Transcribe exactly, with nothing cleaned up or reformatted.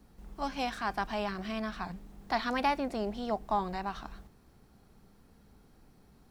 โอเคค่ะจะพยายามให้นะคะแต่ถ้าไม่ได้จริงๆพี่ยกกองได้ปะคะ